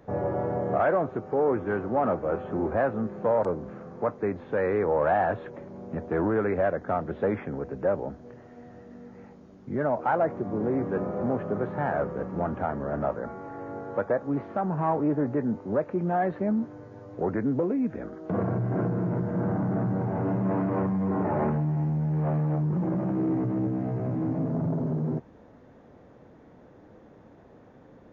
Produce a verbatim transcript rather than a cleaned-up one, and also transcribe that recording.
I don't suppose there's one of us who hasn't thought of what they'd say or ask if they really had a conversation with the devil. You know, I like to believe that most of us have at one time or another, but that we somehow either didn't recognize him or didn't believe him.